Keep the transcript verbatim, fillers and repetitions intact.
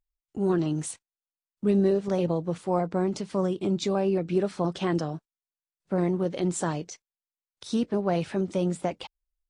Warnings. Remove label before burn to fully enjoy your beautiful candle. Burn with insight. Keep away from things that can